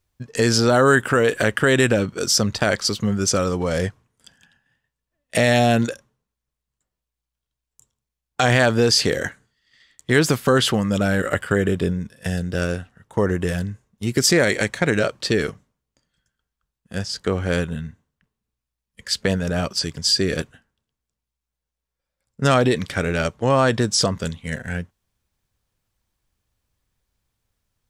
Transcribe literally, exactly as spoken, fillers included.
is I, recre I created a, some text. Let's move this out of the way. And I have this here. Here's the first one that I, I created and, and uh, recorded in. You can see I, I cut it up too. Let's go ahead and expand that out so you can see it. No, I didn't cut it up. Well, I did something here. I